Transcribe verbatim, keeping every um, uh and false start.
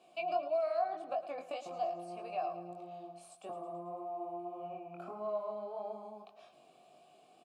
the word, but through fish lips. Here we go. Stone cold.